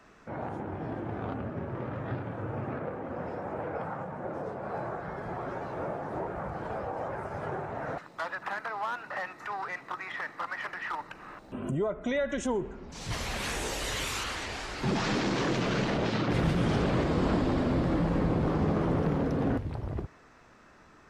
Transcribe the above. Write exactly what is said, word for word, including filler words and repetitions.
Thunder one and two in position. Permission to shoot. You are clear to shoot.